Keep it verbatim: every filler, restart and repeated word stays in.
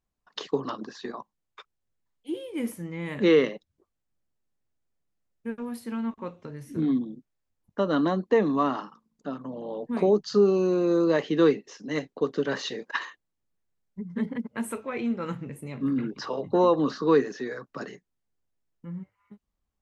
気候なんですよ。いいですね。ええ。それは知らなかったです。うん。ただ難点は、あの、はい。交通がひどいですね。交通ラッシュ。あそこはインドなんですね、やっぱうん、り。そこはもうすごいですよ、やっぱり。うん